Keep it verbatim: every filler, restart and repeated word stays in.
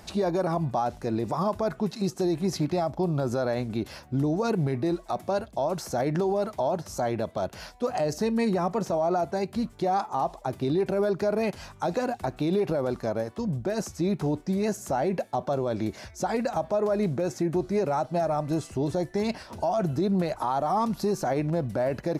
की अगर हम बात कर ले, वहाँ पर कुछ इस तरह की सीटें आपको नज़र आएंगी, लोअर, मिडिल, अपर और साइड लोअर और साइड अपर। तो ऐसे में यहाँ पर सवाल आता है कि क्या आप अकेले ट्रैवल कर रहे हैं? अगर अकेले ट्रैवल कर रहे हैं तो बेस्ट सीट होती है साइड अपर वाली। साइड अपर वाली बेस्ट सीट होती है, रात में आराम से सो सकते हैं और दिन में आराम से साइड में बैठ कर